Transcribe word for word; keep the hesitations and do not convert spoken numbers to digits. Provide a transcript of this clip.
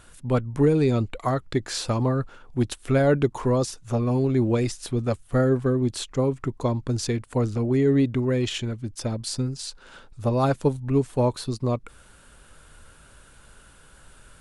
but brilliant Arctic summer which flared across the lonely wastes with a fervor which strove to compensate for the weary duration of its absence, the life of Blue Fox was not